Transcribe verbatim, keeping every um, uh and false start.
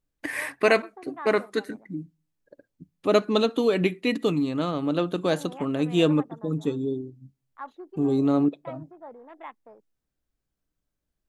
पर अब तो पर अब तो चल ठीक। पर अब मतलब तू एडिक्टेड तो नहीं है ना, मतलब तेरे को ऐसा नहीं, अब थोड़ा तो है कि अब नहीं, मेरे को पता फोन चल गया। चाहिए। अब क्योंकि वही मैंने ना, मतलब टाइम से करी ना प्रैक्टिस।